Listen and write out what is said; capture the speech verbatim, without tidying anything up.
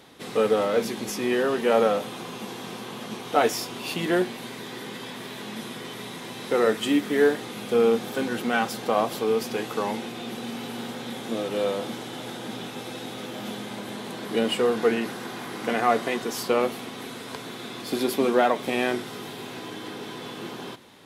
But uh, as you can see here, we got a nice heater. Got our Jeep here. The fenders masked off, so they'll stay chrome. But uh, I'm gonna show everybody kind of how I paint this stuff. This is just with a rattle can.